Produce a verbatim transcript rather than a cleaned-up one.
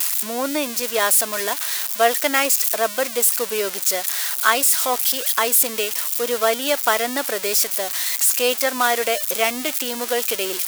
മൂന്ന് ഇഞ്ച് വ്യാസമുള്ള vulcanised rubber disk ഉപയോഗിച്ച് ഐസ് ഹോക്കി ഐസിന്റെ ഒരു വലിയ പരന്ന പ്രദേശത്ത് സ്കേറ്റർമാരുടെ രണ്ട് ടീമുകൾക്കിടയിൽ